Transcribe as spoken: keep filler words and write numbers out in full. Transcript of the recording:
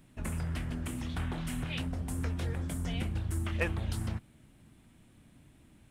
Hey, say it. It's